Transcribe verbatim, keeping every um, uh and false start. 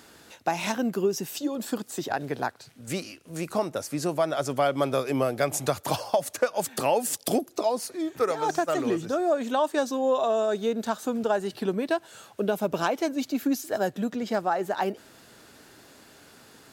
Bei Herrengröße vierundvierzig angelangt. Wie, wie kommt das? Wieso wann? Also weil man da immer den ganzen Tag drauf, auf drauf Druck draus übt oder ja, was ist da los? Naja, ich laufe ja so äh, jeden Tag fünfunddreißig Kilometer und da verbreitern sich die Füße, aber glücklicherweise ein